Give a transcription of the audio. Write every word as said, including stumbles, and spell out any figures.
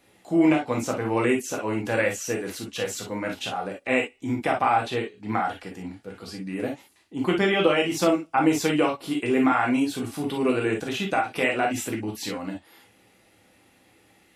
alcuna consapevolezza o interesse del successo commerciale, è incapace di marketing, per così dire. In quel periodo Edison ha messo gli occhi e le mani sul futuro dell'elettricità, che è la distribuzione.